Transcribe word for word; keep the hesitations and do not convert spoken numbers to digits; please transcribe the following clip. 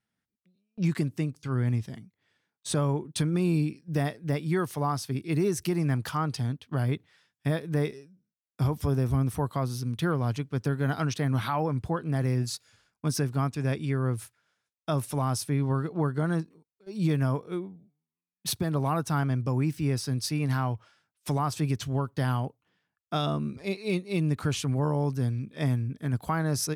you can think through anything. So to me, that that year of philosophy, it is getting them content, right? They hopefully they've learned the four causes of material logic, but they're going to understand how important that is once they've gone through that year of of philosophy. We're we're going to, you know, spend a lot of time in Boethius and seeing how philosophy gets worked out um, in in the Christian world, and and and Aquinas,